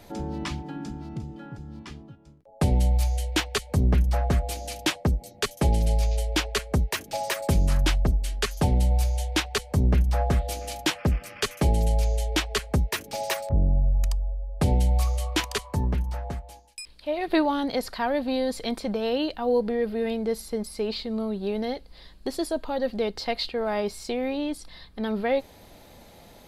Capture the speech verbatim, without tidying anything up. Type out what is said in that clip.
Hey everyone, it's Car Reviews, and today I will be reviewing this sensational unit. This is a part of their texturized series, and I'm very